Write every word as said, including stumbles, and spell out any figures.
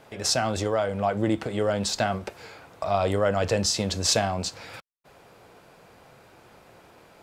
The sound's your own, like really put your own stamp, uh, your own identity into the sounds.